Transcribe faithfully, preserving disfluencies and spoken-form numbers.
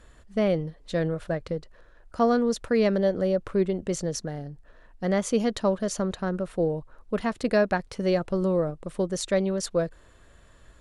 Then, Joan reflected, Colin was preeminently a prudent businessman, and as he had told her some time before, would have to go back to the Upper Leura before the strenuous work